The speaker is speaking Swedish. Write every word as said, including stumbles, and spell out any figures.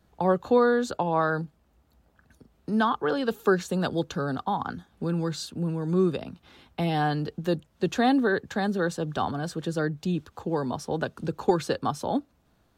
Our cores are not really the first thing that will turn on when we're when we're moving. And the the transver- transverse abdominis, which is our deep core muscle, the, the corset muscle,